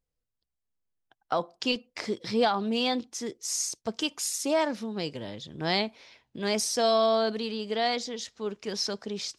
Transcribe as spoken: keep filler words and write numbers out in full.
ao que é que realmente, se- para que é que serve uma igreja, não é? Não é só abrir igrejas porque eu sou cristã